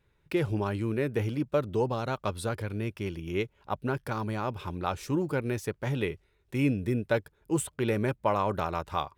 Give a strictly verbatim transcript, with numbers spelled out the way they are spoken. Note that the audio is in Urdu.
کہ ہمایوں نے دہلی پر دوبارہ قبضہ کرنے کے لیے اپنا کامیاب حملہ شروع کرنے سے پہلے تین دن تک اس قلعے میں پڑاو ڈالا تھا۔